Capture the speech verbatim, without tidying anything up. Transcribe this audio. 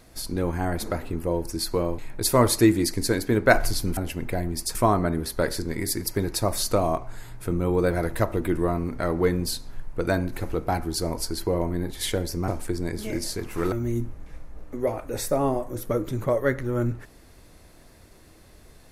Neil Harris back involved as well. As far as Stevie is concerned, it's been a baptism management game. It's far in many respects, isn't it? It's, it's been a tough start for Millwall. They've had a couple of good run uh, wins, but then a couple of bad results as well. I mean, it just shows them off, isn't it? It's, yeah. it's, it's really... I mean, right at the start, I spoke to him quite regularly, and